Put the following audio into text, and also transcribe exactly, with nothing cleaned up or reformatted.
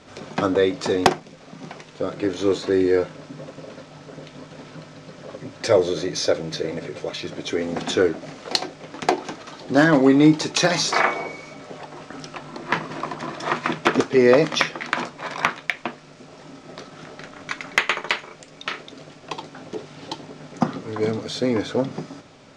and eighteen. So that gives us the uh, tells us it's seventeen if it flashes between the two. Now we need to test the pH. Maybe I haven't seen this one.